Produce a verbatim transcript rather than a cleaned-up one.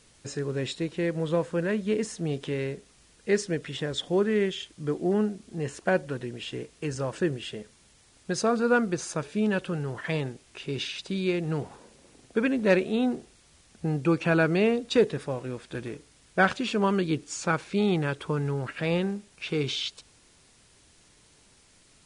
جلسه گذشته که مضاف الیه یه اسمیه که اسم پیش از خودش به اون نسبت داده میشه، اضافه میشه. مثال زدم به سفینه نوحن، کشتی نوح. ببینید در این دو کلمه چه اتفاقی افتاده. وقتی شما میگید سفینه نوحن، کشتی